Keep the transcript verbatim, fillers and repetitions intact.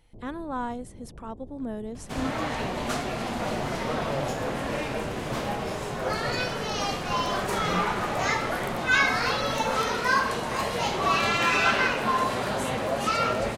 Analyze his probable motives and